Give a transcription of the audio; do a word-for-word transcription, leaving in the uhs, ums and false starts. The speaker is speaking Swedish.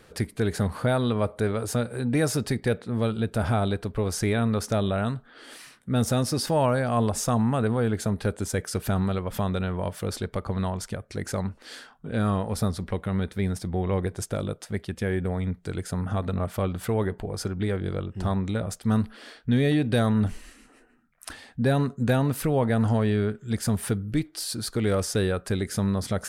Tyckte liksom själv att det var... Så, dels så tyckte jag att det var lite härligt och provocerande att ställa den. Men sen så svarade jag alla samma. Det var ju liksom trettiosex och fem eller vad fan det nu var för att slippa kommunalskatt liksom. Ja, och sen så plockade de ut vinst i bolaget istället. Vilket jag ju då inte liksom hade några följdfrågor på. Så det blev ju väldigt mm. tandlöst. Men nu är ju den... Den, den frågan har ju liksom förbytts, skulle jag säga, till liksom någon slags